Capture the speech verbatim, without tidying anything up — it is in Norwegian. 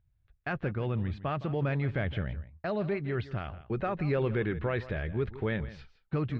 Ethical and responsible manufacturing. Elevate your style without the elevated price tag with Quince. Go to